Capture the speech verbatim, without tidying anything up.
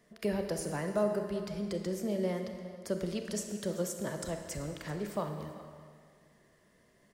gehört das Weinbaugebiet hinter Disneyland zur beliebtesten Touristenattraktion Kaliforniens.